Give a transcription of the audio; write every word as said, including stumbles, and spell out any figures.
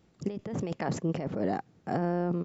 latest makeup skincare product um